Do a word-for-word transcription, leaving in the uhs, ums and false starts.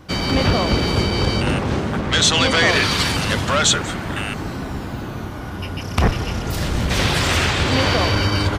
Missile. Missile evaded. Impressive.